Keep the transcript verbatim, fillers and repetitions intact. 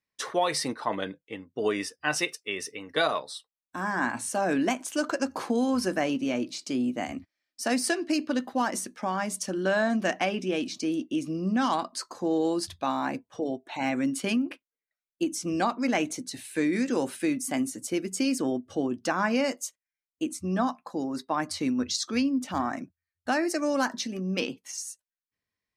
twice in common in boys as it is in girls. Ah, so let's look at the cause of A D H D then. So some people are quite surprised to learn that A D H D is not caused by poor parenting. It's not related to food or food sensitivities or poor diet. It's not caused by too much screen time. Those are all actually myths.